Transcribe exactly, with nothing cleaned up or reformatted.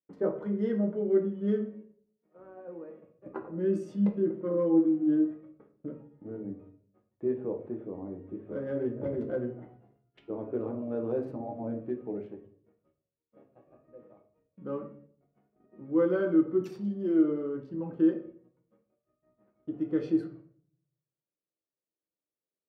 Faire prier mon pauvre Olivier. Ah ouais. Mais si, t'es fort, Olivier. Oui, oui. T'es fort, t'es fort, allez, t'es fort. Allez, allez, allez, allez. Je te rappellerai mon adresse en, en M P pour le chèque. Donc, voilà le petit euh, qui manquait, qui était caché sous